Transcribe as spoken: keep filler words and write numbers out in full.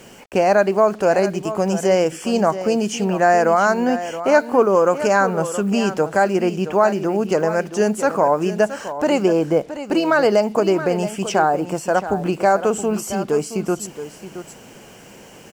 che era rivolto a redditi con I S E E fino a quindicimila euro annui e a coloro che hanno subito cali reddituali dovuti all'emergenza Covid, prevede prima l'elenco dei beneficiari che sarà pubblicato sul sito istituzionale